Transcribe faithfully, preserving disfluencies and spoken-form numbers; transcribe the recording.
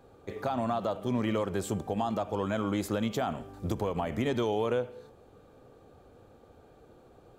Canonada tunurilor de sub comanda colonelului Slănicianu. După mai bine de o oră,